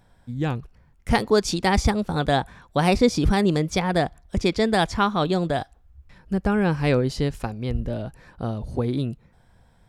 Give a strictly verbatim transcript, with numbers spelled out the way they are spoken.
一样。看过其他相仿的，我还是喜欢你们家的，而且真的超好用的。那当然还有一些反面的呃回应，